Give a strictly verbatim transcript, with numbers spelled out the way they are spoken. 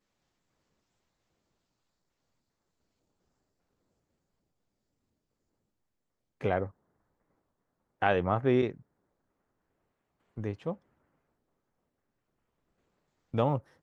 Claro. Además de, de hecho, no.